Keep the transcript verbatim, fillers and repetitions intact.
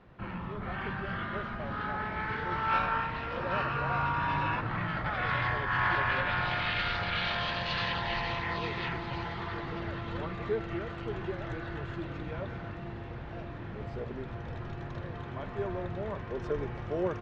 one fifty, that's pretty good for a C T F. one seventy. Might be a little more. one seventy-four.